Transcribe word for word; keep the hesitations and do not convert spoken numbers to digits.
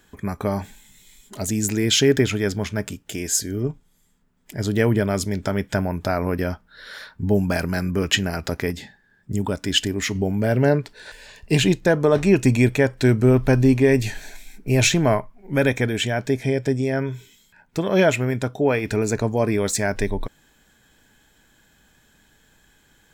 a, az ízlését, és hogy ez most nekik készül. Ez ugye ugyanaz, mint amit te mondtál, hogy a Bombermanből csináltak egy nyugati stílusú Bombermant, és itt ebből a Guilty Gear kettőből pedig egy ilyen sima verekedős játék helyett egy ilyen, tudom, olyasmi, mint a Koei-től ezek a Warriors játékok.